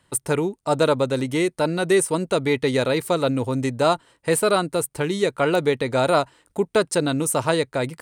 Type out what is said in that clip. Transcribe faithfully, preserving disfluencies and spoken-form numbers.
ಸ್ಥರು ಅದರ ಬದಲಿಗೆ ತನ್ನದೇ ಸ್ವಂತ ಬೇಟೆಯ ರೈಫಲ್ ಅನ್ನು ಹೊಂದಿದ್ದ ಹೆಸರಾಂತ ಸ್ಥಳೀಯ ಕಳ್ಳಬೇಟೆಗಾರ ಕುಟ್ಟಚ್ಚನನ್ನು ಸಹಾಯಕ್ಕಾಗಿ.